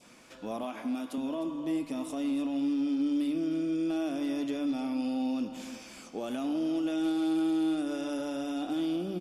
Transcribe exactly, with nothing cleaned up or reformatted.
ورحمة ربك خير مما يجمعون ولولا